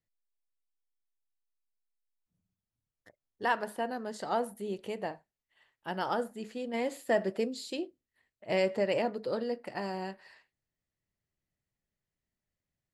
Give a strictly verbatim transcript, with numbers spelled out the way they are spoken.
لأ، بس أنا مش قصدي كده، أنا قصدي في ناس بتمشي آآ تلاقيها بتقول لِك آآ